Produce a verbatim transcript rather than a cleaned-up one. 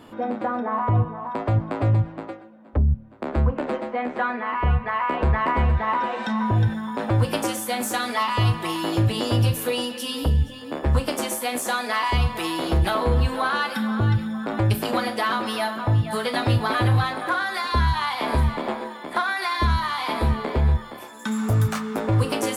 Dance all night. We could just dance all night, night, night, night. We could just dance all night, baby, get freaky. We could just dance all night, baby, know you want it. If you wanna dial me up, put it on me one on one all night, all night. We could just